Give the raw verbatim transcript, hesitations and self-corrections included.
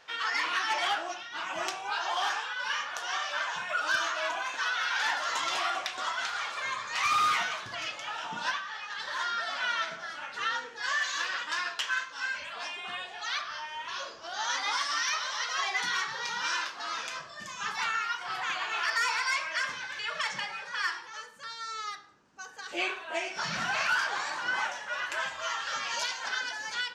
ผิดผิด